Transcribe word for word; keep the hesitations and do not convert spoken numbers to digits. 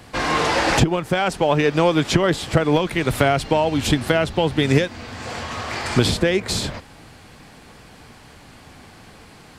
two one fastball. He had no other choice to try to locate the fastball. We've seen fastballs being hit. Mistakes.